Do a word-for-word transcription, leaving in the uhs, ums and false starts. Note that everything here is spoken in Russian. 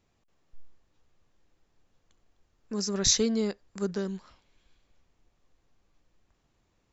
возвращение в эдем